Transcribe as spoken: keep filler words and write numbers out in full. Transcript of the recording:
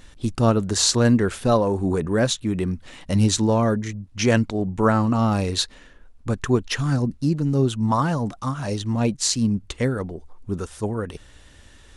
He thought of the slender fellow who had rescued him and his large, gentle brown eyes, but to a child even those mild eyes might seem terrible with authority.